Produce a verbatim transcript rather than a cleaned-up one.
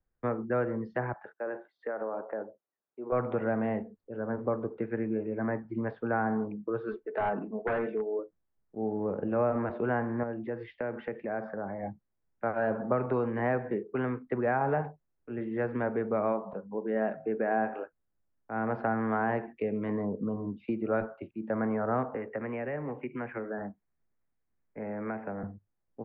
بتزود المساحة بتختلف في السعر وهكذا. في برضه الرامات الرامات برضه بتفرق. الرامات دي المسؤولة عن البروسيس بتاع الموبايل و... واللي هو مسؤول عن إن هو الجهاز يشتغل بشكل أسرع يعني. فبرضه النهاية ب- كل ما بتبقى أعلى كل الجهاز ما بيبقى أفضل وبيبقى بيبقى أغلى. فمثلا معاك من من في دلوقتي في تمانية رام تمانية رام وفي اتناشر رام، آه، مثلا.